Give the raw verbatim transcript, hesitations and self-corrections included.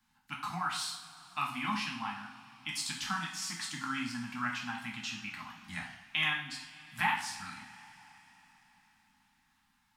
the course of the ocean liner, it's to turn it six degrees in the direction I think it should be going. Yeah. And that's brilliant.